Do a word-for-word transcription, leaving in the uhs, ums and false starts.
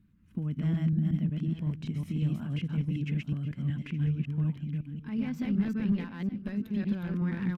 for them and their people to feel after they read your book and after your reporting. I guess I'm hoping that both people are more